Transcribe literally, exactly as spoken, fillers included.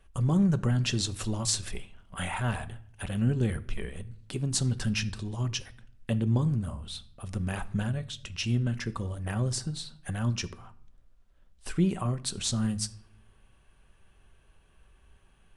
Among the branches of philosophy, I had, at an earlier period, given some attention to logic, and among those of the mathematics to geometrical analysis and algebra. Three arts or science